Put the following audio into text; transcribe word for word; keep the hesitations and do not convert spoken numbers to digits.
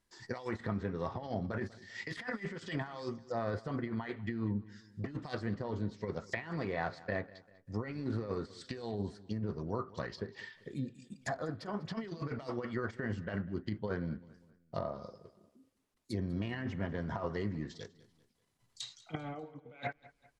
it always comes into the home. But it's it's kind of interesting how uh, somebody who might do do positive intelligence for the family aspect brings those skills into the workplace. Uh, tell, tell me a little bit about what your experience has been with people in uh, in management and how they've used it. Uh, we'll go back